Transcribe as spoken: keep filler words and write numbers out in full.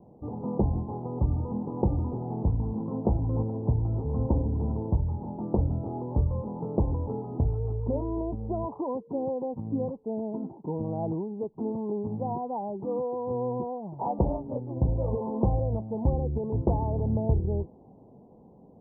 Se despierten con la luz de tu mirada. Yo a Dios te pido que mi madre no se muera y que mi padre me recuerde.